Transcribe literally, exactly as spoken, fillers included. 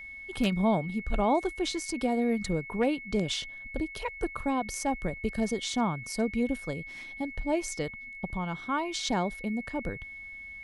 He came home. He put all the fishes together into a great dish, but he kept the crab separate because it shone so beautifully, and placed it upon a high shelf in the cupboard.